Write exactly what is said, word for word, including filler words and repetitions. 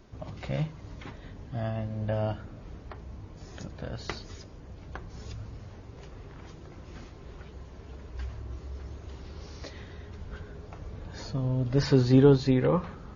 Okay, and uh, do this. So this is zero zero.